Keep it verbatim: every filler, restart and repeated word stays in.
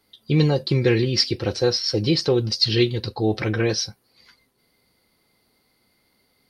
Именно Кимберлийский процесс содействовал достижению такого прогресса.